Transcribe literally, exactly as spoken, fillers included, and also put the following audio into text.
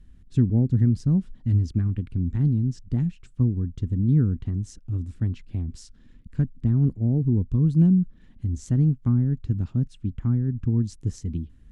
Sir Walter himself and his mounted companions dashed forward to the nearer tents of the French camps, cut down all who opposed them, and setting fire to the huts retired towards the city.